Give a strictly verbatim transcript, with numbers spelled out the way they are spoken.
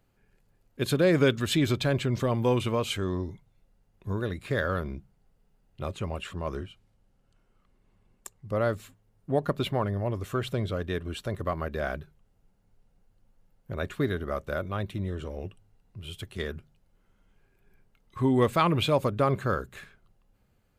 It's a day that receives attention from those of us who, who really care, and not so much from others. But I've woke up this morning, and one of the first things I did was think about my dad. And I tweeted about that, nineteen years old, I was just a kid, who uh, found himself at Dunkirk